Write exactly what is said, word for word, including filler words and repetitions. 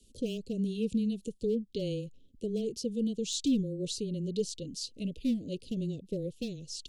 o'clock on the evening of the third day, the lights of another steamer were seen in the distance, and apparently coming up very fast.